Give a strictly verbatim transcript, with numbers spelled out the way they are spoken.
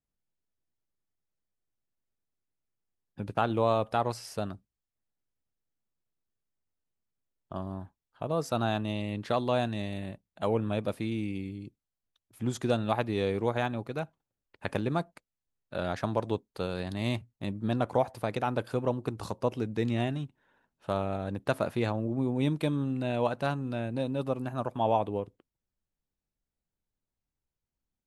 بتاع اللي هو بتاع راس السنة. اه خلاص، انا يعني ان شاء الله يعني اول ما يبقى فيه فلوس كده ان الواحد يروح يعني وكده هكلمك. آه، عشان برضو ت- يعني ايه، يعني بما انك رحت فاكيد عندك خبرة ممكن تخطط لي الدنيا يعني، فنتفق فيها و- ويمكن وقتها ن- ن- نقدر ان احنا نروح مع بعض برضو.